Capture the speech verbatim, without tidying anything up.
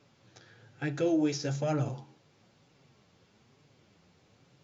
I go with the flow.